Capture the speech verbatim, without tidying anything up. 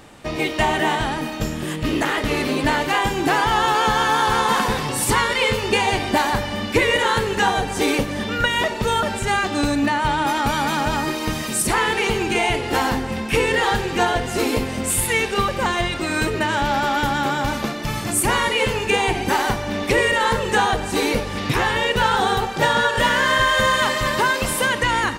길 따라 나들이 나간다. 사는 게 다 그런 거지. 맵고 짜구나. 사는 게 다 그런 거지. 쓰고 달구나. 사는 게 다 그런 거지. 별거 없더라. 거기서 다